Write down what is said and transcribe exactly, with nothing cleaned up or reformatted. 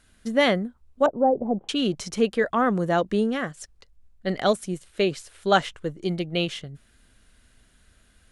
Then, what right had she to take your arm without being asked? And Elsie's face flushed with indignation.